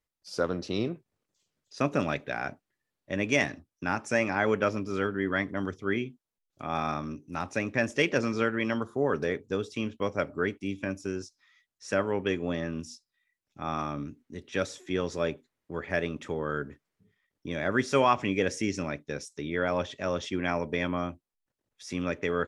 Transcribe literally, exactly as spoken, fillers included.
seventeen, something like that. And again, not saying Iowa doesn't deserve to be ranked number three. Um, not saying Penn State doesn't deserve to be number four. They, those teams both have great defenses, several big wins. Um, it just feels like we're heading toward, you know, every so often you get a season like this. The year L S U and Alabama seemed like they were